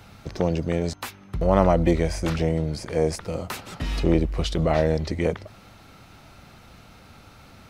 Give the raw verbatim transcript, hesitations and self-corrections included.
two hundred meters. One of my biggest dreams is to, to really push the barrier and to get